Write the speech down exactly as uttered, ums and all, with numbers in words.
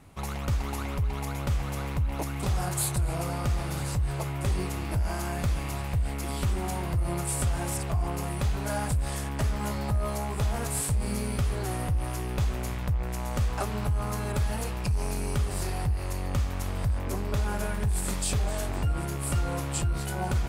No matter if you try, living for just one